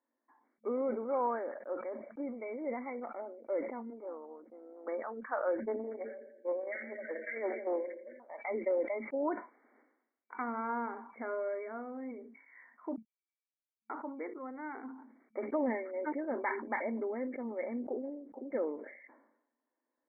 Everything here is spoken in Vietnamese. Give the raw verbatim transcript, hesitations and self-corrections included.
Ừ, đúng rồi, ở cái phim đấy người ta hay gọi là ở trong, kiểu, mấy ông thợ ở trên cái cái hay là dùng tay giời tay phút. À, trời ơi, không không biết luôn á. Cái câu này ngày trước là bạn bạn em đố em xong rồi em cũng cũng kiểu